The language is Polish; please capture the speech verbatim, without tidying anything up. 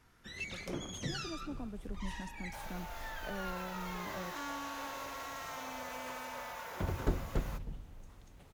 Natomiast mogą być również następstwem